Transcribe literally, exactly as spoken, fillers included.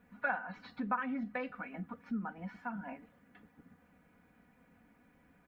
first to buy his bakery and put some money aside.